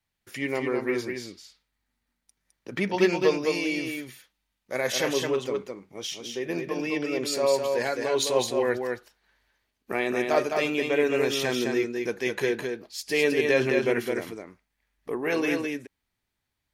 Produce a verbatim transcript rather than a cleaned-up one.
a few number, few number of reasons. reasons. The people, the people didn't, didn't believe that Hashem, Hashem was, with them. was with them. They didn't, they didn't believe in themselves. themselves. They had they no self-worth. self-worth. Right? And they right. thought that they knew better than Hashem, Hashem and they, that they, that they could stay in the desert and be better, better for them. But really, really